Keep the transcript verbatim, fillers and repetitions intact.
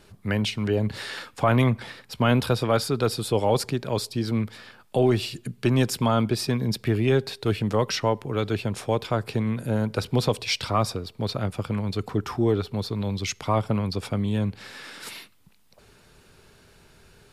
Menschen wären. Vor allen Dingen ist mein Interesse, weißt du, dass es so rausgeht aus diesem, oh, ich bin jetzt mal ein bisschen inspiriert durch einen Workshop oder durch einen Vortrag hin. Das muss auf die Straße, das muss einfach in unsere Kultur, das muss in unsere Sprache, in unsere Familien.